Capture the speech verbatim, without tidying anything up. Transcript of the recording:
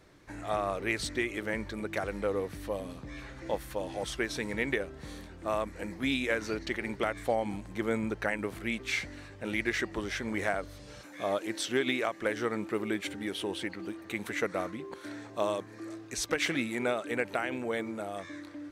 uh, race day event in the calendar of, uh, of uh, horse racing in India. Um, and we as a ticketing platform, given the kind of reach and leadership position we have, uh, it's really our pleasure and privilege to be associated with the Kingfisher Derby, uh, especially in a, in a time when uh,